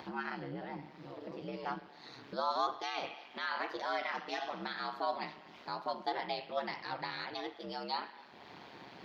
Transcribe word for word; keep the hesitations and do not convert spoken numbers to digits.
hoa nữa đấy, các chị lên lắm. Rồi ok, nào các chị ơi, nào tiếp một mã áo phông này, áo phông rất là đẹp luôn này, áo đá nha các chị yêu nhá.